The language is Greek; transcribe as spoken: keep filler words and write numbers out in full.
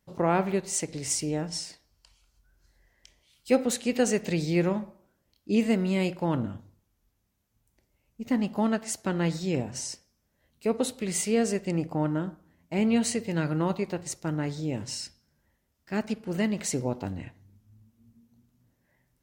το προαύλιο της εκκλησίας και όπως κοίταζε τριγύρω είδε μία εικόνα. Ήταν η εικόνα της Παναγίας και όπως πλησίαζε την εικόνα ένιωσε την αγνότητα της Παναγίας, κάτι που δεν εξηγότανε.